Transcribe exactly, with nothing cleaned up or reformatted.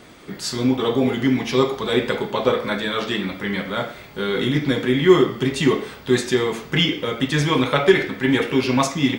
своему дорогому любимому человеку подарить такой подарок на день рождения, например, да, элитное бритье, бритье. То есть при пятизвездных отелях, например, в той же Москве или